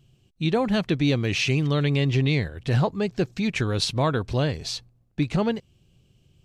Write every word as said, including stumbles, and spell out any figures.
You don't have to be a machine learning engineer to help make the future a smarter place. Become an